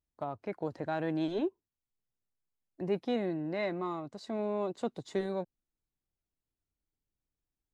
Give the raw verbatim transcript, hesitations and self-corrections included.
が結構手軽にできるんで、まあ私もちょっと中国